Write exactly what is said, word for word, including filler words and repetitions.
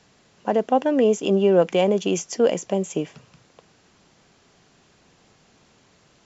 but the problem is in Europe the energy is too expensive